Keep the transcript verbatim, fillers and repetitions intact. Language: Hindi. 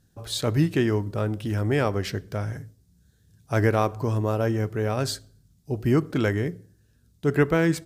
आप सभी के योगदान की हमें आवश्यकता है। अगर आपको हमारा यह प्रयास उपयुक्त लगे तो कृपया इस